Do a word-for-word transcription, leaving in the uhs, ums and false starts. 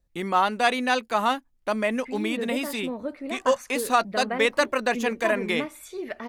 ਇਮਾਨਦਾਰੀ ਨਾਲ ਕਹਾਂ ਤਾਂ ਮੈਨੂੰ ਉਮੀਦ ਨਹੀਂ ਸੀ ਕਿ ਉਹ ਇਸ ਹੱਦ ਤੱਕ ਬਿਹਤਰ ਪ੍ਰਦਰਸ਼ਨ ਕਰਨਗੇ।